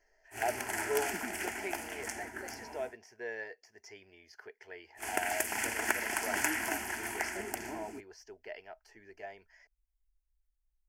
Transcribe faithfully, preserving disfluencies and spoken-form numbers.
Um, well, looking, let, let's just dive into the to the team news quickly. Um, we were still in the car, we were still getting up to the game.